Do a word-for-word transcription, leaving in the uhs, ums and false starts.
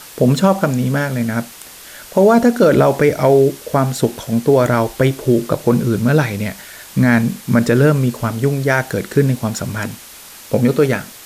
ผมชอบคำนี้มากเลยนะครับเพราะว่าถ้าเกิดเราไปเอาความสุขของตัวเราไปผูกกับคนอื่นเมื่อไหร่เนี่ยงานมันจะเริ่มมีความยุ่งยากเกิดขึ้นในความสัมพันธ์ผมยกตัวอย่าง